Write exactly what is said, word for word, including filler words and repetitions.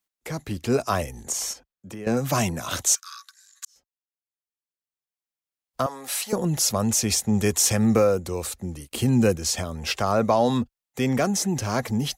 Kapitel eins – Der Weihnachtsabend. Am vierundzwanzigsten Dezember durften die Kinder des Herrn Stahlbaum den ganzen Tag nicht